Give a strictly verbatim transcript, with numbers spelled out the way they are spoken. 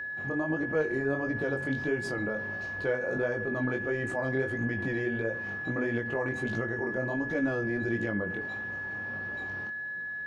ഇപ്പം നമുക്കിപ്പോൾ നമുക്ക് ചില ഫിൽറ്റേഴ്സ് ഉണ്ട്. അതായത് ഇപ്പം നമ്മളിപ്പോൾ ഈ ഫോണോഗ്രാഫിക് മെറ്റീരിയലിൽ നമ്മൾ ഇലക്ട്രോണിക് ഫിൽറ്ററൊക്കെ കൊടുക്കാൻ നമുക്ക് തന്നെ അത് നിയന്ത്രിക്കാൻ പറ്റും.